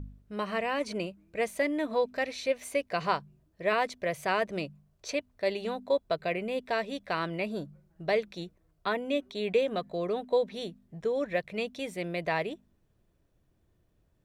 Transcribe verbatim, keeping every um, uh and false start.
महाराज ने, प्रसन्न होकर शिव से कहा, राज प्रसाद में, छिपकलियों को पकड़ने का ही काम नहीं, बल्कि, अन्य कीड़े मकोड़ों को भी, दूर रखने की ज़िम्मेदारी